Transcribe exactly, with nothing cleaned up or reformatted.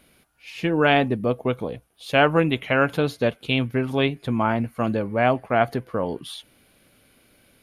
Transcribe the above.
She read the book quickly, savouring the characters that came vividly to mind from the well-crafted prose.